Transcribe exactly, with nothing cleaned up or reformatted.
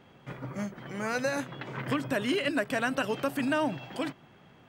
ماذا؟ قلت لي إنك لن تغط في النوم. قلت